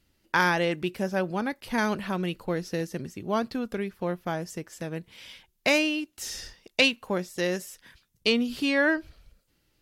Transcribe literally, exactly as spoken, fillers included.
added because I want to count how many courses. Let me see. One, two, three, four, five, six, seven, eight, eight courses in here.